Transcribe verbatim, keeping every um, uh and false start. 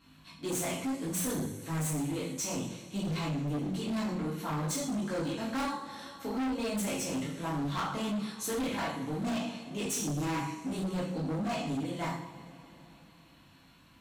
để giải quyết ứng xử và rèn luyện trẻ hình thành những kỹ năng đối phó trước nguy cơ bị bắt cóc. Phụ huynh nên dạy trẻ thuộc lòng họ tên, số điện thoại của bố mẹ, địa chỉ nhà, nghề nghiệp của bố mẹ để liên lạc.